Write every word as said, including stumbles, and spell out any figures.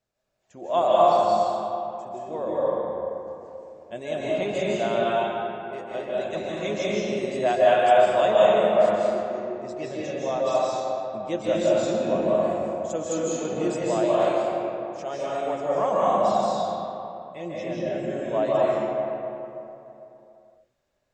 to us, to the world. And the implication that it, the implication is that as the life is given to us, and gives us a new life, so too should his light shine forth from us and engender new life